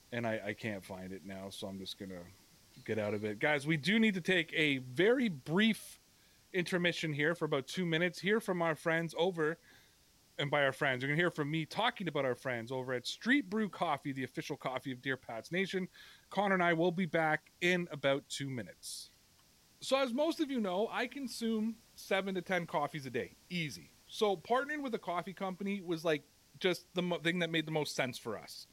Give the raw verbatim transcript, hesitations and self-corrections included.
and I, I can't find it now, so I'm just going to get out of it. Guys, we do need to take a very brief intermission here for about two minutes, hear from our friends over, and by our friends, you're going to hear from me talking about our friends over at Street Brew Coffee, the official coffee of Dear Pats Nation. Connor and I will be back in about two minutes. So as most of you know, I consume seven to ten coffees a day. Easy. So partnering with a coffee company was like just the mo- thing that made the most sense for us.